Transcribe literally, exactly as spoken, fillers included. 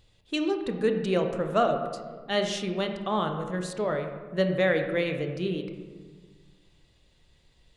He looked a good deal provoked as she went on with her story, then very grave indeed.